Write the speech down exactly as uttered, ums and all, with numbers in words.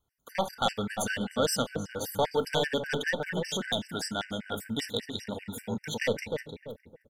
Gott habe mit einem äußeren das Vorurteil der Partei zu Einflussnahmen öffentlich-rechtlichen Rundfunk gerettet.